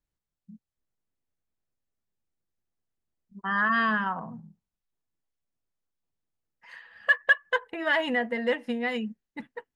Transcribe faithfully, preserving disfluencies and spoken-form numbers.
Wow. Imagínate el delfín ahí.